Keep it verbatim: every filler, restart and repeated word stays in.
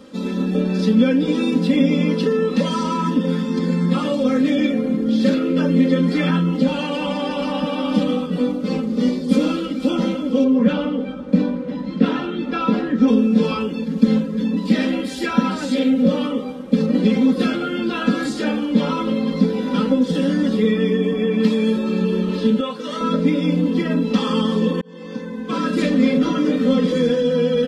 心愿一起吃光，好儿女生当一阵疆场，寸寸不让，胆胆荣光，天下兴亡，你不怎么向往？大同世界，心多和平远方，八千里路和月。